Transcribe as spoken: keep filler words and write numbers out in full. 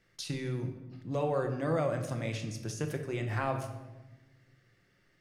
to lower neuroinflammation specifically and have